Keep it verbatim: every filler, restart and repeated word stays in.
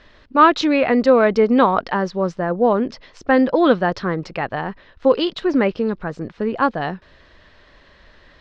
Marjorie and Dora did not, as was their wont, spend all of their time together, for each was making a present for the other.